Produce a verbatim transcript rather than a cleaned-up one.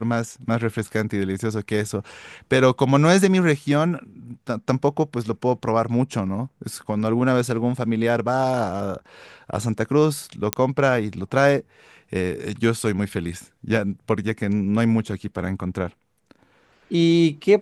más, más refrescante y delicioso que eso. Pero como no es de mi región, ta- tampoco pues lo puedo probar mucho, ¿no? Es cuando alguna vez algún familiar va a, a Santa Cruz, lo compra y lo trae, eh, yo estoy muy feliz, ya, porque ya que no hay mucho aquí para encontrar. ¿Y qué